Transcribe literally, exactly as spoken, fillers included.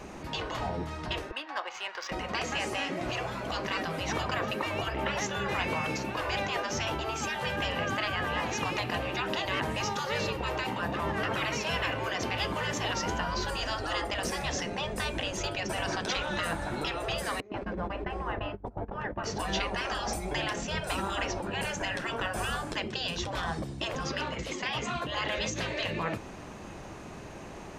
En mil novecientos setenta y siete firmó un contrato discográfico con Island Records, convirtiéndose inicialmente en la estrella de la discoteca neoyorquina Estudio cincuenta y cuatro. Apareció en algunas películas en los Estados Unidos durante los años setenta y principios de los ochenta. En mil novecientos noventa y nueve ocupó el puesto ochenta y dos de las cien mejores mujeres del rock and roll de V H uno. En dos mil dieciséis, la revista Billboard